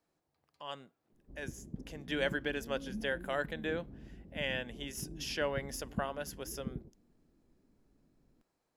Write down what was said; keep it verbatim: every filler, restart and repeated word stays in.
on as can do every bit as much as Derek Carr can do, and he's showing some promise with some